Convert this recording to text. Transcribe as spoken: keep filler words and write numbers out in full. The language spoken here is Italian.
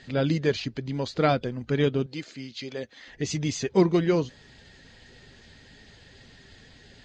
la leadership dimostrata in un periodo difficile e si disse orgoglioso